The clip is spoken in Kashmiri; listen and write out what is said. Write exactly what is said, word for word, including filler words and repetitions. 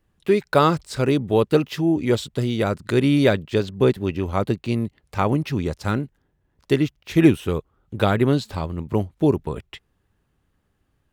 تُہۍ کانٛہہ ژھرٕے بوتل چھُ یوٚس تۄہہِ یادگاری یا جذبٲتی وجوہاتو کِنۍ تھاوٕنۍ چھِو یژھان، تیٚلہِ چھیلِو سۄ گاڑِ منٛز تھاونہٕ برٛونٛہہ پوٗرٕ پٲٹھۍ۔